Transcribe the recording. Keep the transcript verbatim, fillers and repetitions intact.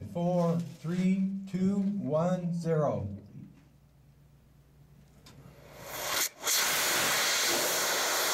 Four, three, two, one, zero.